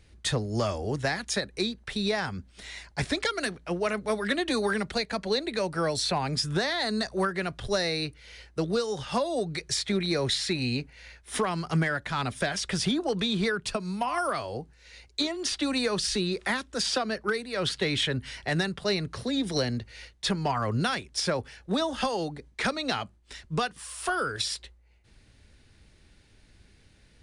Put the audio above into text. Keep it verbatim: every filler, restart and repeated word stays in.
to low. That's at eight p.m. I think I'm going to, what, what we're going to do, we're going to play a couple Indigo Girls songs. Then we're going to play the Will Hogue Studio C from Americana Fest, because he will be here tomorrow in Studio C at the Summit radio station, and then play in Cleveland tomorrow night. So Will Hogue coming up. But first,